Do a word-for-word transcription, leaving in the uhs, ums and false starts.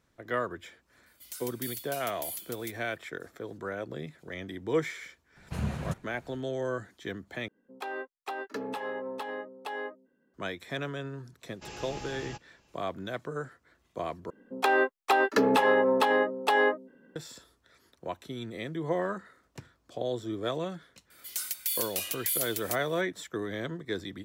My garbage. Boda B. McDowell, Billy Hatcher, Phil Bradley, Randy Bush, Mark McLemore, Jim Pank, Mike Henneman, Kent Colby, Bob Nepper, Bob Joaquin Andujar, Paul Zuvella, Earl Hershiser highlight, screw him because he beat